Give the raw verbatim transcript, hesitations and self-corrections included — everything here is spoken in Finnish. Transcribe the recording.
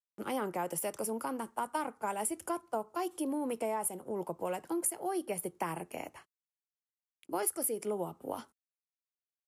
ajankäytössä, jotka sun kannattaa tarkkailla ja sitten katsoa kaikki muu, mikä jää sen ulkopuolelle, että onko se oikeasti tärkeää. Voisiko siitä luopua?